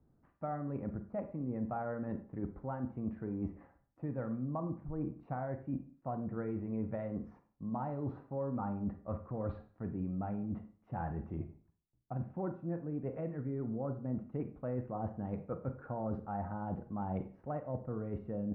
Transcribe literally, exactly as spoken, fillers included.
firmly in protecting the environment through planting trees, to their monthly charity fundraising events, Miles for Mind, of course, for the Mind charity. Unfortunately, the interview was meant to take place last night, but because I had my slight operation